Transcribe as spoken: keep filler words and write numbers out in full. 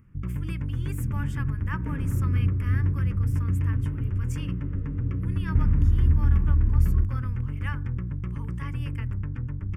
उनले बीस वर्षभन्दा बढी समय काम गरेको संस्था छोडेपछि उनी अब के गरौँ र कसो गरौँ भएर भौतारिएका